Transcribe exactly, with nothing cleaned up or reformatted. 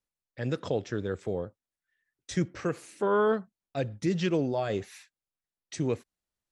and the culture, therefore, to prefer a digital life to a